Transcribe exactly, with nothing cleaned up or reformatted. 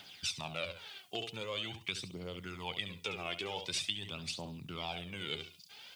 lyssnande. Och när du har gjort det så behöver du då inte den här gratisfeeden som du är i nu.